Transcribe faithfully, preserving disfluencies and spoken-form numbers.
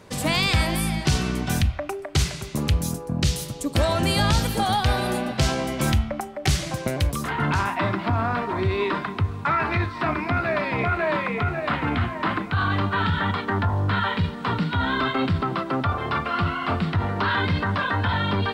To call me on the phone. I am hungry. I need some money. Money. Money. I need some money. I need some money. I need some money.